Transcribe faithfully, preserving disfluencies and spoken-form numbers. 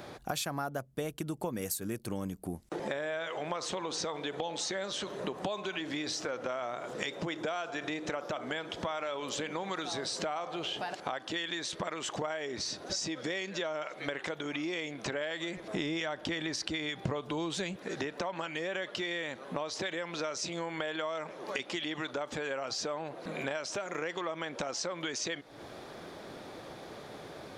a chamada P E C do comércio eletrônico. É uma solução de bom senso do ponto de vista da equidade de tratamento para os inúmeros estados, aqueles para os quais se vende a mercadoria entregue e aqueles que produzem, de tal maneira que nós teremos assim um melhor equilíbrio da federação nesta regulamentação do I C M S.